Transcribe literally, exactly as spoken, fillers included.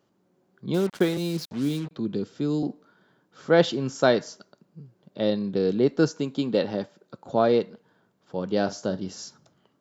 new trainees bring to the field fresh insights and the latest thinking that have acquired for their studies